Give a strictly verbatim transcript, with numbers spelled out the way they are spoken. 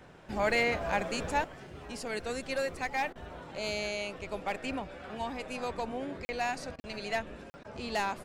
Mejores artistas y sobre todo y quiero destacar eh, que compartimos un objetivo común que es la sostenibilidad y la